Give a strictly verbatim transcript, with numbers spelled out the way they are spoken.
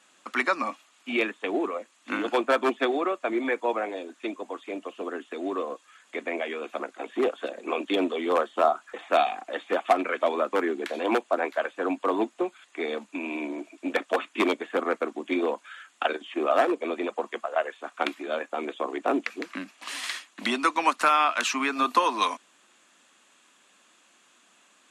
explicando? Y el seguro, ¿eh? Si mm. yo contrato un seguro, también me cobran el cinco por ciento sobre el seguro que tenga yo de esa mercancía. O sea, no entiendo yo esa, esa ese afán recaudatorio que tenemos para encarecer un producto que mmm, después tiene que ser repercutido al ciudadano, que no tiene por qué pagar esas cantidades tan desorbitantes, ¿no? Mm. Viendo cómo está subiendo todo,